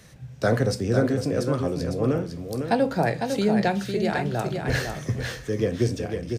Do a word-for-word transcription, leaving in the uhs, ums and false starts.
Danke, dass wir hier Danke, sein dürfen. Erstmal hallo Simone. Simone. Hallo Kai, hallo vielen Kai. Dank, für, vielen die Dank für die Einladung. Sehr gerne, wir sind ja gerne.